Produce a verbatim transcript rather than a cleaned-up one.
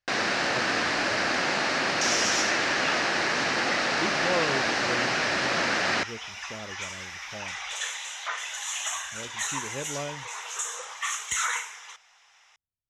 These morals are Rich and Scotty got out of the pond. Now you can see the headline.